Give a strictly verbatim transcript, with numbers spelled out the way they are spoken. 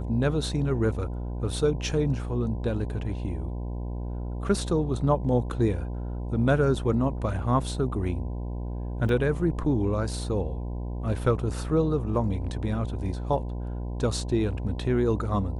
never seen a river of so changeful and delicate a hue. Crystal was not more clear, the meadows were not by half so green, and at every pool I saw, I felt a thrill of longing to be out of these hot, dusty and material garments